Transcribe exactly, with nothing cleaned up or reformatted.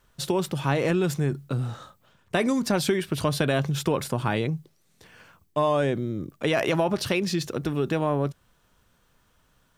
Stort ståhej, alle er sådan et, øh. Der er ikke nogen, der tager det seriøst, på trods af, at det er sådan et stort ståhej, ikke? Og, øhm, og jeg, jeg var oppe at træne sidst, og det, det var